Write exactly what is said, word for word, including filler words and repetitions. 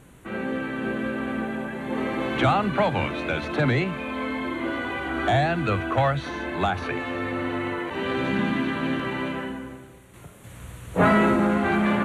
John Provost as Timmy, and of course, Lassie.